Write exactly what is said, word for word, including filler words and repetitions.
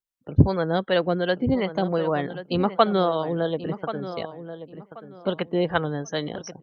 profundo, ¿no? Pero cuando lo tienen está muy bueno. Y más cuando uno le presta atención. Porque te dejan una enseñanza.